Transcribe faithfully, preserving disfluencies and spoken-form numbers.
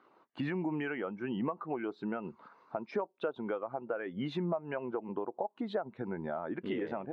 기준금리를 연준이 이만큼 올렸으면 한 취업자 증가가 한 달에 이십만 명 정도로 꺾이지 않겠느냐 이렇게 예. 예상을